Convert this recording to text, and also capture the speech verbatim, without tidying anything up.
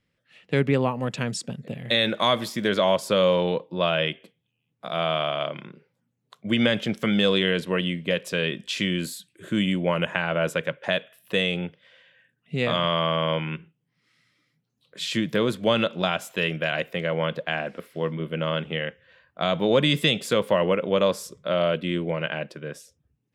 there would be a lot more time spent there. And obviously there's also like, um, we mentioned familiars where you get to choose who you want to have as like a pet thing. Yeah. Um, shoot, there was one last thing that I think I wanted to add before moving on here. Uh, but what do you think so far? What what else uh, do you want to add to this?